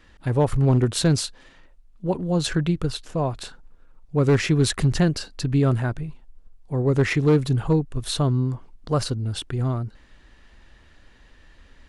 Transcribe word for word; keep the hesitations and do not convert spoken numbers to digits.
I've often wondered since, what was her deepest thought, whether she was content to be unhappy, or whether she lived in hope of some blessedness beyond.